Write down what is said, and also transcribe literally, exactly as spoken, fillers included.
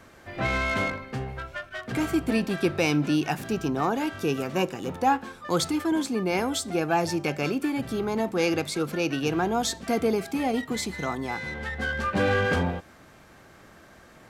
Κάθε Τρίτη και Πέμπτη αυτή την ώρα και για δέκα λεπτά ο Στέφανος Λινέος διαβάζει τα καλύτερα κείμενα που έγραψε ο Φρέντι Γερμανός τα τελευταία είκοσι χρόνια.